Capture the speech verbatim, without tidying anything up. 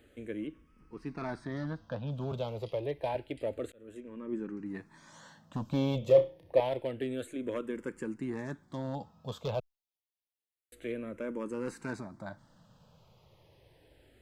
करिए। उसी तरह से कहीं दूर जाने से पहले कार की प्रॉपर सर्विसिंग होना भी ज़रूरी है, क्योंकि जब कार कॉन्टीन्यूसली बहुत देर तक चलती है तो उसके हर स्ट्रेन आता है, बहुत ज़्यादा स्ट्रेस आता है।